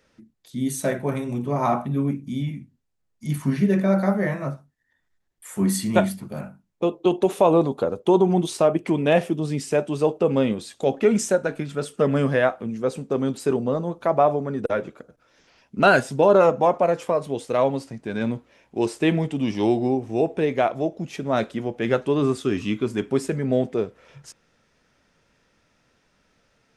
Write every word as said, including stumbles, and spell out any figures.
que sair correndo muito rápido e, e fugir daquela caverna. Foi Ca- sinistro, cara. Eu, eu tô falando, cara. Todo mundo sabe que o nerf dos insetos é o tamanho. Se qualquer inseto daquele tivesse o tamanho real, tivesse um tamanho do ser humano, acabava a humanidade, cara. Mas bora, bora parar de falar dos meus traumas, tá entendendo? Gostei muito do jogo. Vou pegar, vou continuar aqui, vou pegar todas as suas dicas. Depois você me monta